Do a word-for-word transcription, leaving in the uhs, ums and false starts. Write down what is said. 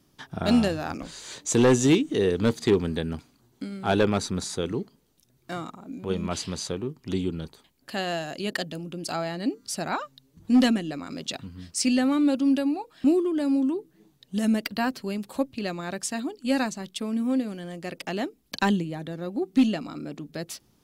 እንደዛ ነው ስለዚህ መፍትሄው ምንድነው አለማስመሰሉ ወይ ማስመሰሉ ልዩነቱ ከየቀደሙ ድምጻውያንን ስራ እንደመለማመጃ ሲለማመዱም ደግሞ ሙሉ ለሙሉ ለመቅዳት ወይም ኮፒ ለማድረግ ሳይሆን የራሳቸውን የሆነ የሆነ ነገር ቀለም ጣል ያደረጉ ቢለማመዱበት